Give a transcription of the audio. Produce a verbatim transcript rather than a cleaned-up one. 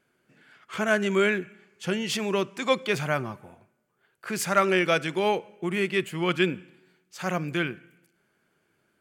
하나님을 전심으로 뜨겁게 사랑하고 그 사랑을 가지고 우리에게 주어진 사람들,